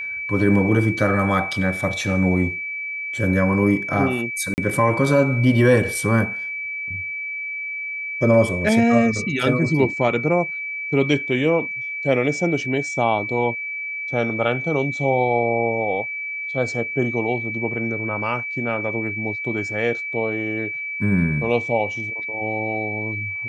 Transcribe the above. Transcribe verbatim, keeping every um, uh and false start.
Potremmo pure fittare una macchina e farcela noi. Cioè andiamo noi a Mm. Fossali per fare qualcosa di diverso, eh. Poi non lo so, se Eh no, sì, se anche non si può ti... fare, però te l'ho detto io, cioè non essendoci mai stato, cioè non- veramente non so, cioè, se è pericoloso, tipo prendere una macchina, dato che è molto deserto e non Mm. lo so, ci sono